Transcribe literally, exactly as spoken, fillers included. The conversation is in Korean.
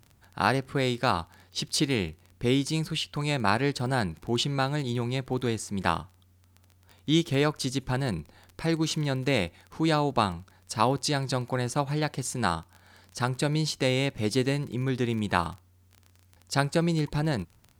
알에프에이가 십칠일 베이징 소식통의 말을 전한 보신망을 인용해 보도했습니다. 이 개혁 지지파는 팔, 구십 년대 후야오방, 자오찌양 정권에서 활약했으나 장쩌민 시대에 배제된 인물들입니다. 장쩌민 일파는